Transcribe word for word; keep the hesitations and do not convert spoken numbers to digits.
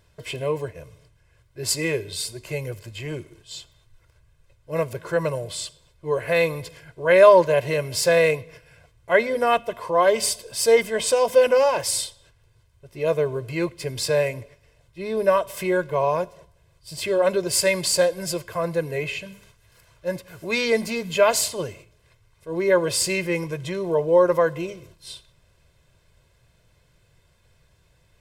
inscription over him, "This is the King of the Jews." One of the criminals who were hanged railed at him, saying, "Are you not the Christ? Save yourself and us." But the other rebuked him, saying, "Do you not fear God, since you are under the same sentence of condemnation? And we indeed justly, for we are receiving the due reward of our deeds."